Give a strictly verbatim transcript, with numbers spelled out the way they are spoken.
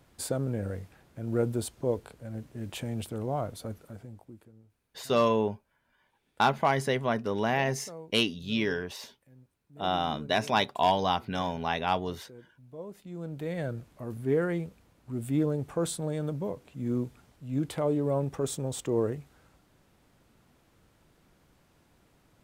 seminary and read this book, and it, it changed their lives. I, I think we can. So, I'd probably say for like the last so, eight years, um, that's like all I've known. Like I was. Both you and Dan are very revealing personally in the book. You you tell your own personal story.